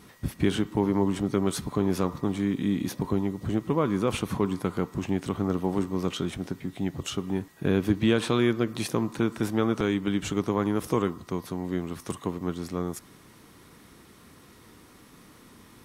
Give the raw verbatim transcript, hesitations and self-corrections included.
w pierwszej połowie mogliśmy ten mecz spokojnie zamknąć i, i, i spokojnie go później prowadzić. Zawsze wchodzi taka później trochę nerwowość, bo zaczęliśmy te piłki niepotrzebnie wybijać, ale jednak gdzieś tam te, te zmiany tutaj byli przygotowani na wtorek, bo to co mówiłem, że wtorkowy mecz jest dla nas